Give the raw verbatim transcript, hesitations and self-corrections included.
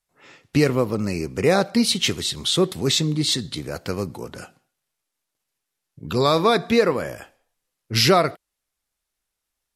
первого ноября тысяча восемьсот восемьдесят девятого года. Глава первая. Жарко.